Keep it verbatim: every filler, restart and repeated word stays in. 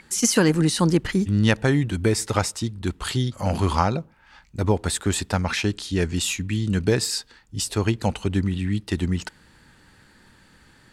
Si sur l'évolution des prix. Il n'y a pas eu de baisse drastique de prix en rural. D'abord parce que c'est un marché qui avait subi une baisse historique entre deux mille huit et deux mille treize.